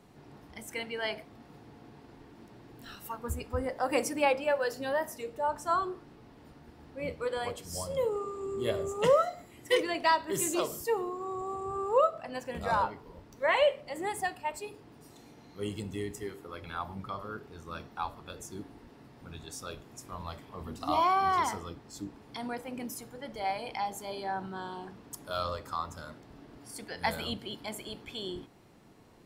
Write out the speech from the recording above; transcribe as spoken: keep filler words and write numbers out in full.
It's gonna be like, oh, fuck, what's the, what, okay, so the idea was, you know that Snoop Dogg song? Where, where they're like, Snoop? Yes. It's gonna be like that, but it's, it's gonna so... be Snoop, and that's gonna no, drop. That'd be cool. Right? Isn't it so catchy? What you can do too for like an album cover is like alphabet soup, but it just like it's from like over top. Yeah. And it just says like soup. And we're thinking soup of the day as a um. Uh, oh, like content. Soup yeah. as the E P as the E P.